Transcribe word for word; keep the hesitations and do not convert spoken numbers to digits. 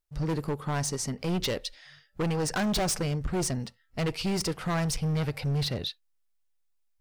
political crisis in Egypt when he was unjustly imprisoned and accused of crimes he never committed.